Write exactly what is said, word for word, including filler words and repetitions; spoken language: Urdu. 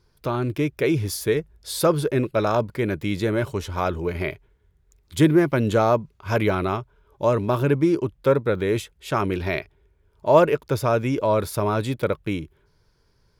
ہندوستان کے کئی حصے سبز انقلاب کے نتیجے میں خوشحال ہوئے ہیں، جن میں پنجاب، ہریانہ اور مغربی اتر پردیش شامل ہیں، اور اقتصادی اور سماجی ترقی